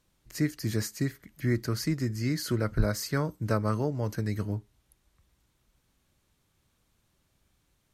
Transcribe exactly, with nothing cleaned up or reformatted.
Le dispositif digestif lui est aussi dédié sous l'appellation d'Amaro Montenegro.